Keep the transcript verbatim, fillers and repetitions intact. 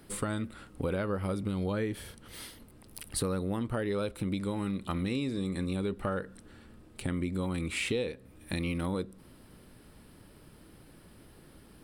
friend, whatever, husband, wife. So like one part of your life can be going amazing and the other part can be going shit. And you know, it